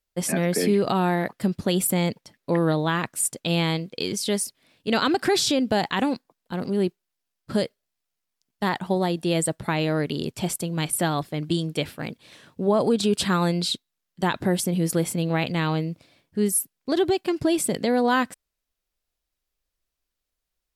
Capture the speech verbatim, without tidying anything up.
listeners who are complacent or relaxed. And it's just, you know, I'm a Christian, but I don't, I don't really put that whole idea as a priority, testing myself and being different. What would you challenge that person who's listening right now and who's a little bit complacent? They're relaxed.